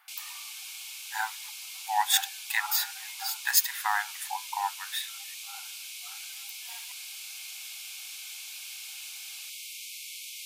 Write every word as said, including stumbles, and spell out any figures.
have watched kids testify before Congress.